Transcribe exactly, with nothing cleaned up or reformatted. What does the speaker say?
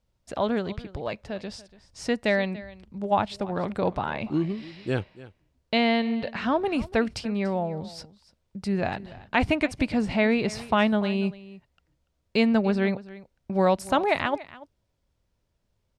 elderly people like to just sit there and watch the world go by. Mm-hmm. Yeah, yeah. And how many thirteen-year-olds do that? I think it's because Harry is finally in the wizarding world, somewhere out